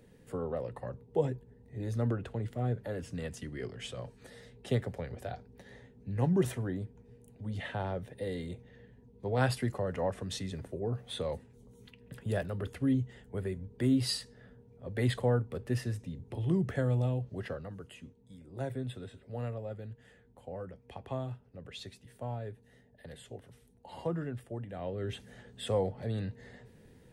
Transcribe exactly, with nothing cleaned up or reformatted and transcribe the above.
for a relic card, but it is numbered to twenty-five, and it's Nancy Wheeler, so can't complain with that. Number three, we have a, the last three cards are from season four, so yeah, number three, we have a base, a base card, but this is the blue parallel, which are number to eleven, so this is one out of eleven, card Papa, number sixty-five, and it sold for one hundred forty dollars, so, I mean,